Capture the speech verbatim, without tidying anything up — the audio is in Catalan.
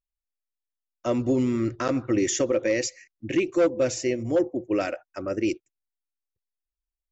Amb un ampli sobrepès, Rico va ser molt popular a Madrid.